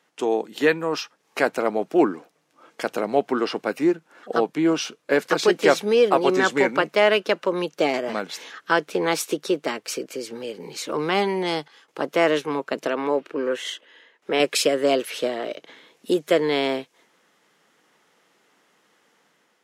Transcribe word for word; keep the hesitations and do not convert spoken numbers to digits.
το γένος Κατραμοπούλου. Κατραμόπουλος ο πατήρ, ο α, οποίος έφτασε από και τη Σμύρνη, από, τη Σμύρνη. από πατέρα και από μητέρα. Μάλιστα. Από την αστική τάξη της Σμύρνης. Ο μεν πατέρας μου ο Κατραμόπουλος με έξι αδέλφια ήταν